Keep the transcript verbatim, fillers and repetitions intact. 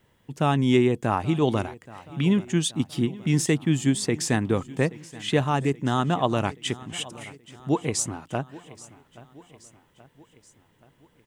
Sultaniye'ye dahil olarak bin üç yüz iki bin sekiz yüz seksen dört'te şehadetname alarak çıkmıştır. Bu esnada